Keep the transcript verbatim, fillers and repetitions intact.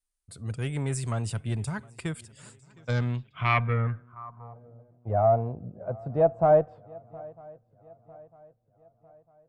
Mit regelmäßig meine ich, ich habe jeden Tag gekifft, ähm, habe ja, n- äh, zu der Zeit